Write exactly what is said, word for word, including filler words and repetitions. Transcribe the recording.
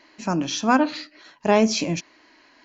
fan de soarch reitsje in